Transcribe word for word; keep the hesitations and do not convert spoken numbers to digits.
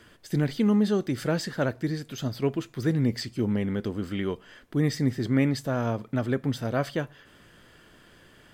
Στην αρχή νόμιζα ότι η φράση χαρακτήριζε τους ανθρώπους που δεν είναι εξοικειωμένοι με το βιβλίο, που είναι συνηθισμένοι στα... να βλέπουν στα ράφια